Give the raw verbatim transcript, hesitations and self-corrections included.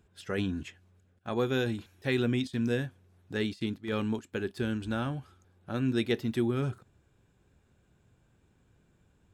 strange. However, Taylor meets him there. They seem to be on much better terms now, and they get into work.